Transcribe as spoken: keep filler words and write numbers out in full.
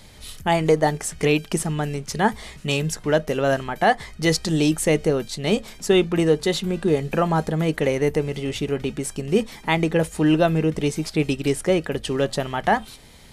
And దానికి క్రెడిట్కి సంబంధించిన names కూడా తెలియదు అనమాట, జస్ట్ లీక్స్ అయితే వచ్చినాయి. సో ఇప్పుడు ఇది వచ్చేసి మీకు ఎంట్రో మాత్రమే, ఇక్కడ ఏదైతే మీరు చూసిరో డిపి స్కిన్ది. అండ్ ఇక్కడ ఫుల్గా మీరు త్రీ సిక్స్టీ డిగ్రీస్గా ఇక్కడ చూడొచ్చు అనమాట.